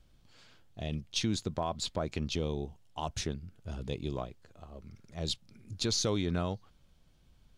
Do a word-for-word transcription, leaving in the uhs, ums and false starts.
and choose the Bob, Spike, and Joe option uh, that you like. Um, as just so you know,